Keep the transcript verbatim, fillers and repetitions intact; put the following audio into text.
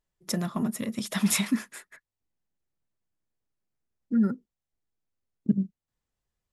めっちゃ仲間連れてきたみたいな。うん。うん。